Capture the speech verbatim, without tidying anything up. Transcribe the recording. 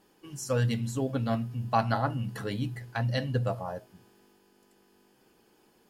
soll dem sogenannten Bananenkrieg ein Ende bereiten.